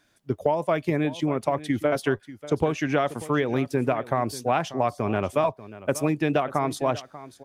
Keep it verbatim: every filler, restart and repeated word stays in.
the qualified candidates you want to talk to faster. So post your job for free at linkedin dot com slash locked on N F L. That's linkedin dot com slash